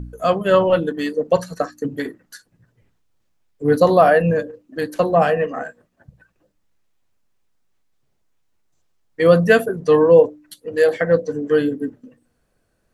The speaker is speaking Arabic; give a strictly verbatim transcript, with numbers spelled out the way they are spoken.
أبويا هو اللي بيظبطها تحت البيت، وبيطلع عيني بيطلع عيني معاه. بيوديها في الضرورات اللي هي الحاجة الضرورية جدا.